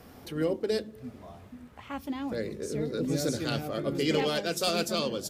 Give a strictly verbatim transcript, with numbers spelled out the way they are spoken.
To reopen it? Half an hour, Right, it sir. was, it was in a half hour. Okay, you know what, that's all, that's all it was.